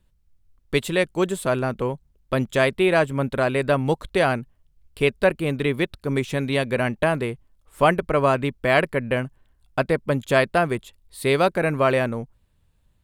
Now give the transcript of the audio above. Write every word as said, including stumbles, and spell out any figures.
ਪਿਛਲੇ ਕੁਝ ਸਾਲਾਂ ਤੋਂ ਪੰਚਾਇਤੀ ਰਾਜ ਮੰਤਰਾਲੇ ਦਾ ਮੁੱਖ ਧਿਆਨ ਖੇਤਰ ਕੇਂਦਰੀ ਵਿੱਤ ਕਮਿਸ਼ਨ ਦੀਆਂ ਗਰਾਂਟਾਂ ਦੇ ਫੰਡ ਪ੍ਰਵਾਹ ਦੀ ਪੈੜ ਕੱਢਣ ਅਤੇ ਪੰਚਾਇਤਾਂ ਵਿੱਚ ਸੇਵਾ ਕਰਨ ਵਾਲਿਆਂ ਨੂੰ